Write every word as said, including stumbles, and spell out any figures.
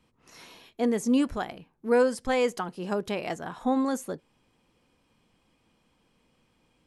In this new play, Rose plays Don Quixote as a homeless